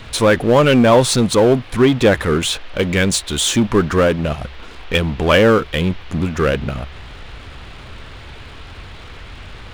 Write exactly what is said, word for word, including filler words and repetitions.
It's like one of Nelson's old three-deckers against a super dreadnought, and Blair ain't the dreadnought.